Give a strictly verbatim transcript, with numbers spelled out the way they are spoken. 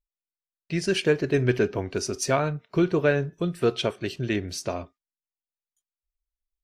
Diese stellte den Mittelpunkt des sozialen, kulturellen und wirtschaftlichen Lebens dar.